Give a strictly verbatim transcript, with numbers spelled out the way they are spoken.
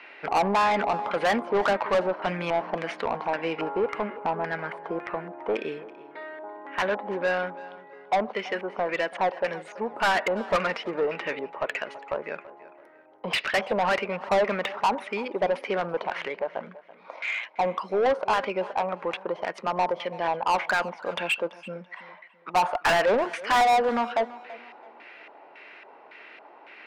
Online- und Präsenz-Yoga-Kurse von mir findest du unter w w w punkt mama namaste punkt d e. Hallo Liebe, endlich ist es mal wieder Zeit für eine super informative Interview-Podcast-Folge. Ich spreche in der heutigen Folge mit Franzi über das Thema Mütterpflegerin. Ein großartiges Angebot für dich als Mama, dich in deinen Aufgaben zu unterstützen, was allerdings teilweise noch recht